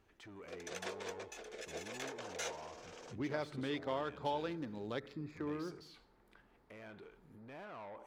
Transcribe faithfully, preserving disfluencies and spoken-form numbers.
to a moral rule of law. We have to make our calling in election sure. And now